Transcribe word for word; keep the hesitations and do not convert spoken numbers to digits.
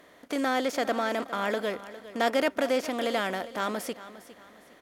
നാല് ശതമാനം ആളുകൾ നഗരപ്രദേശങ്ങളിലാണ് താമസിക്കുന്നത്.